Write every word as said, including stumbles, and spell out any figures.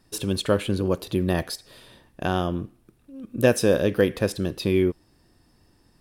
list of instructions of what to do next. Um, that's a, a great testament to